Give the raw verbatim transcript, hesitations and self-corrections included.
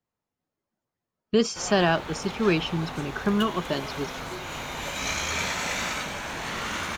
This set out the situations when a criminal offence was committed.